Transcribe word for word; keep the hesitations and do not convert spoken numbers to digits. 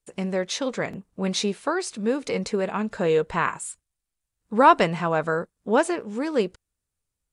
and their children when she first moved into it on Koyo Pass. Robin, however, wasn't really